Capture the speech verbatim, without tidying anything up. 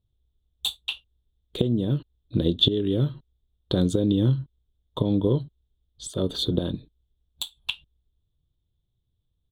Kenya, Nigeria, Tanzania, Congo, South Sudan.